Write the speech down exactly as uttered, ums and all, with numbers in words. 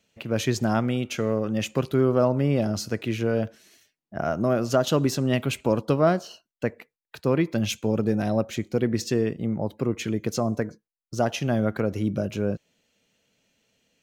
takí vaši známi, čo nešportujú veľmi a sú takí, že no, začal by som nejako športovať, tak ktorý ten šport je najlepší, ktorý by ste im odporúčili, keď sa len tak začínajú akorát hýbať, že